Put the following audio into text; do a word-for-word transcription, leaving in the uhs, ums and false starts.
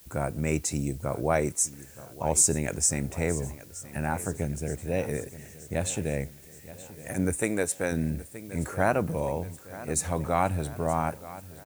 got Métis, you've got whites, all sitting at the same table, and Africans there today, yesterday. And the thing that's been incredible is how God has brought